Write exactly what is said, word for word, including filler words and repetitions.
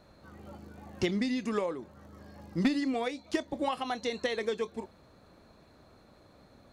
te mbir yi du loolu mbir yi mooy képp ku nga xamante ne tey da nga jóg pour